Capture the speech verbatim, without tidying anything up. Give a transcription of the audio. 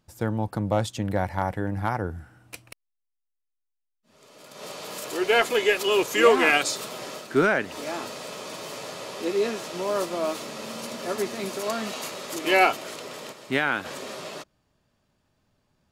Thermal combustion got hotter and hotter. We're definitely getting a little fuel yeah. gas. Good. Yeah. It is more of a, everything's orange. You know? Yeah. Yeah.